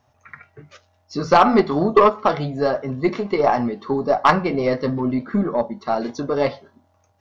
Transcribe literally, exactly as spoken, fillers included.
Zusammen mit Rudolf Pariser entwickelte er eine Methode, angenäherte Molekülorbitale zu berechnen.